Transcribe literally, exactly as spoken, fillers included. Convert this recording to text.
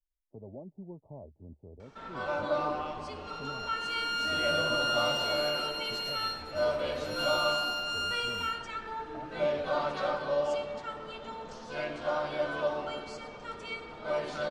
For the ones who work hard to ensure their